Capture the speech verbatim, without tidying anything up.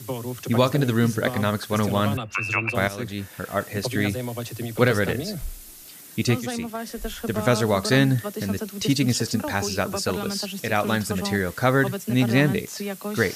You walk into the room for Economics one oh one, biology, or art history, whatever it is. You take your seat. The professor walks in, and the teaching assistant passes out the syllabus. It outlines the material covered and the exam dates. Great.